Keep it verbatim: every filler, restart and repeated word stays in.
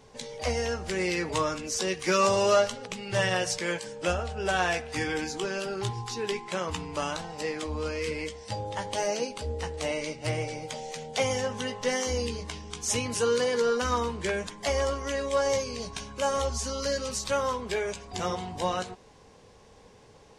Everyone's a go and ask her, love like yours will surely come my way. Hey, hey, hey, every day seems a little longer, every way love's a little stronger, come what